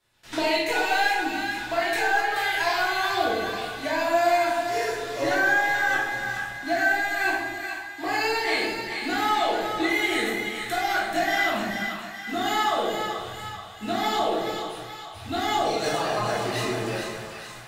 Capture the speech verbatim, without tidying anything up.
ไม่เกินไม่เกินไม่เอาอย่าอย่าอย่าไม่ no please god damn no no no